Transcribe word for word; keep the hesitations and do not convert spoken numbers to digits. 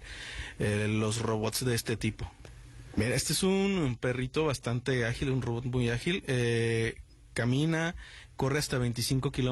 eh, los robots de este tipo. Mira, este es un perrito bastante ágil, un robot muy ágil, eh, camina, corre hasta veinticinco kilómetros